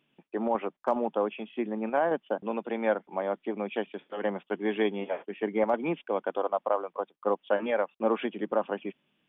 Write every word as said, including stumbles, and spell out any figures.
может кому-то очень сильно не нравиться. Ну, например, мое активное участие в свое время в продвижении Сергея Магнитского, который направлен против коррупционеров, нарушителей прав российских